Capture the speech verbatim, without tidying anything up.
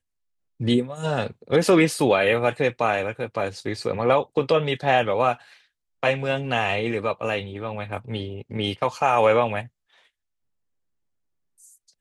ดีมากเอ้ยสวิตสวยวัดเคยไปวัดเคยไปสวิตสวยมากแล้วคุณต้นมีแพลนแบบว่าไปเมืองไหนหรือแบบอะไรอย่างนี้บ้างไหมครับมีมีคร่าวๆไว้บ้างไหม